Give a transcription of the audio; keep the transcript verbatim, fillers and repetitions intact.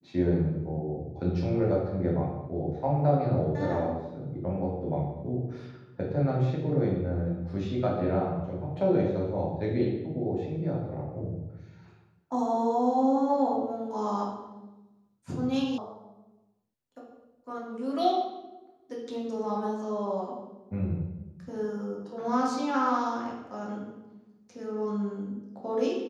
지은 뭐 건축물 같은 게 많고 성당이나 오페라 음. 하우스 이런 것도 많고 베트남 식으로 있는 구시가지랑 좀 합쳐져 있어서 되게 이쁘고 신기하더라고. 어 뭔가 분위기가 약간 유럽 느낌도 나면서 음. 그 동아시아 약간 그런 거리?